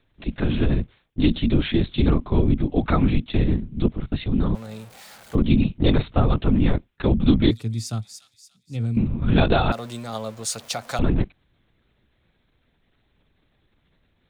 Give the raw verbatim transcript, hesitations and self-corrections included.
týka, že deti do šiestich rokov idú okamžite do profesionálnej rodiny. Nenastáva tam nejaké obdobie, kedy sa, neviem, hľadá rodina, alebo sa čaká na nejaké